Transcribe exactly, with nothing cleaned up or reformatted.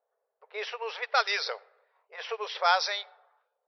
Porque isso nos vitaliza, isso nos fazem